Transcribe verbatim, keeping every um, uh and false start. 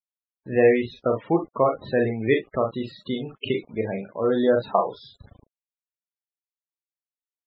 There is a food court selling red tortoise steamed cake behind Aurelia's house.